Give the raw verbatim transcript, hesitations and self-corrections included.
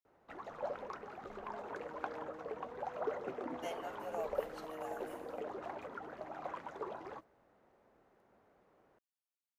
del Nord Europa in generale.